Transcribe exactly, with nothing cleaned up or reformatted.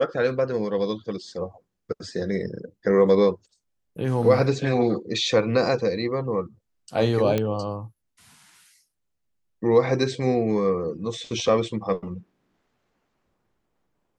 اتفرجت عليهم بعد ما رمضان خلص الصراحة. بس يعني كان رمضان. ايه هما؟ واحد اسمه الشرنقة تقريبا، ولا حاجة ايوه كده. ايوه آه. وواحد اسمه آه، نص الشعب اسمه محمد.